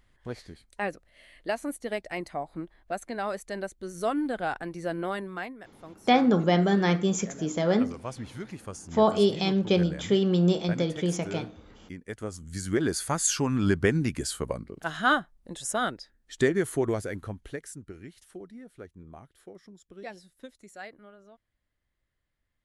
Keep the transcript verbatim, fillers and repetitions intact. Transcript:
Richtig. Also, lass uns direkt eintauchen. Was genau ist denn das Besondere an dieser neuen Mindmap-Funktion? tenth November nineteen sixty-seven, also, was mich wirklich fasziniert, four a m twenty-three minutes and thirty-three seconds. In etwas Visuelles, fast schon Lebendiges verwandelt. Aha, interessant. Stell dir vor, du hast einen komplexen Bericht vor dir, vielleicht einen Marktforschungsbericht. Ja, also fünfzig Seiten oder so.